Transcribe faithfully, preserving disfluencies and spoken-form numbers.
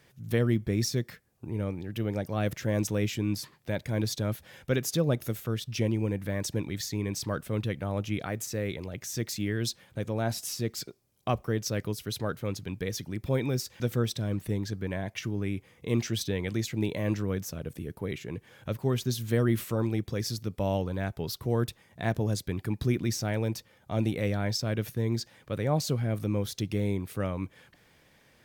very basic. You know, you're doing like live translations, that kind of stuff. But it's still like the first genuine advancement we've seen in smartphone technology, I'd say, in like six years. Like the last six upgrade cycles for smartphones have been basically pointless. The first time things have been actually interesting, at least from the Android side of the equation. Of course, this very firmly places the ball in Apple's court. Apple has been completely silent on the A I side of things, but they also have the most to gain from